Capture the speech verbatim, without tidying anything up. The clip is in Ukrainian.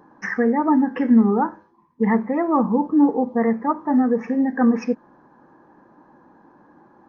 Схвильовано кивнула, і Гатило гукнув у перетоптану весільниками світлицю.